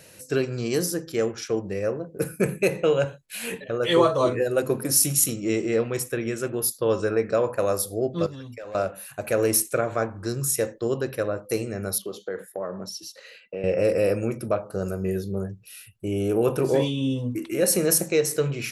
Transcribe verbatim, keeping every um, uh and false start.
estranheza que é o show dela. ela, ela, Eu adoro. ela, sim, sim, é, é uma estranheza gostosa. É legal aquelas roupas, Uhum. aquela, aquela extravagância toda que ela tem, né, nas suas performances. É, é, é muito bacana mesmo, né? E outro, o- Sim. e assim, nessa questão de